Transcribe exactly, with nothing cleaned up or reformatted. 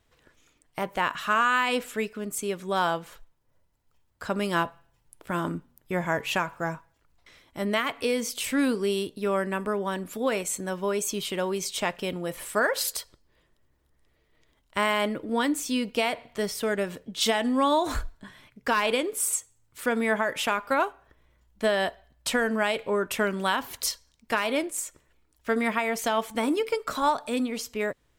at that high frequency of love coming up from your heart chakra. And that is truly your number one voice, and the voice you should always check in with first. And once you get the sort of general guidance from your heart chakra, the turn right or turn left guidance from your higher self, then you can call in your spirit